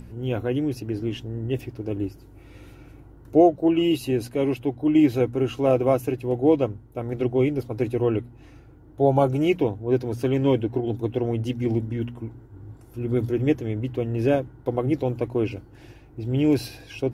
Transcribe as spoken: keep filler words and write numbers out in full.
необходимости без лишнего, нефиг туда лезть. По кулисе, скажу, что кулиса пришла двадцать третьего года, там и другой индекс, смотрите ролик. По магниту, вот этому соленоиду круглому, по которому дебилы бьют любыми предметами, бить его нельзя, по магниту он такой же. Изменилось что-то.